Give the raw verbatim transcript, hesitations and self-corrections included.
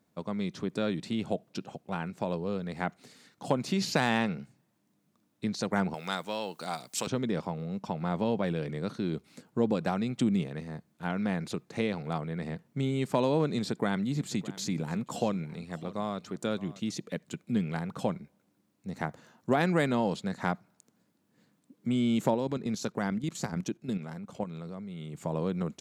แล้วก็มี Twitter อยู่ที่ หกจุดหก ล้าน follower นะครับคนที่แซง Instagram ของ Marvel กับโซเชียลมีเดียของของ Marvel ไปเลยเนี่ยก็คือ Robert Downing จูเนียร์ นะฮะ Iron Man สุดเท่ของเราเนี่ยนะฮะมี follower บน Instagram ยี่สิบสี่จุดสี่ ล้านคนนะครับแล้วก็ Twitter อยู่ที่ สิบเอ็ดจุดหนึ่ง ล้านคนนะครับ Ryan Reynolds นะครับมี follower บน Instagram ยี่สิบสามจุดหนึ่ง ล้านคนแล้วก็มี follower